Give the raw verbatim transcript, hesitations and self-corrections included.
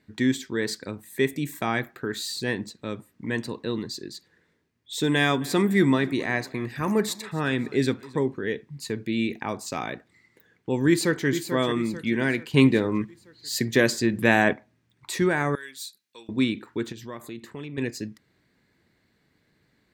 reduced risk of fifty-five percent of mental illnesses. So now, some of you might be asking, how much time is appropriate to be outside? Well, researchers research, from research, the United research, Kingdom research, research. suggested that two hours a week, which is roughly twenty minutes a day,